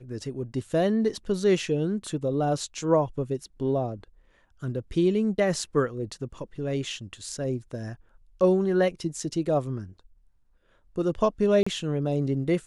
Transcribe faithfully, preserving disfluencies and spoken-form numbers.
that it would defend its position to the last drop of its blood, and appealing desperately to the population to save their own elected city government. But the population remained indifferent